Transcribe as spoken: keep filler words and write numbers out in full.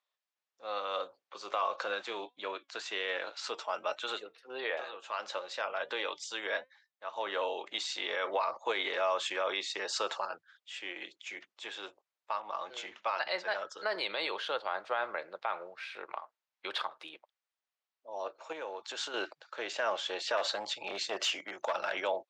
呃，不知道，可能就有这些社团吧，就是有资源，有传承下来，对，有资源，然后有一些晚会也要需要一些社团去举，就是帮忙举办、嗯、这样子。那, 那你们有社团专门的办公室吗？有场地吗？哦，会有，就是可以向学校申请一些体育馆来用，